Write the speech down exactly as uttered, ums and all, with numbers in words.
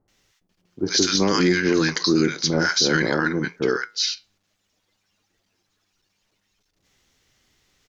This does not usually include its mass-bearing armament turrets.